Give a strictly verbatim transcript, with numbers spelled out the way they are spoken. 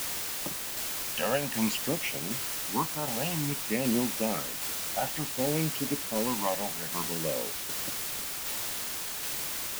During construction, worker Lane McDaniel died after falling to the Colorado River below.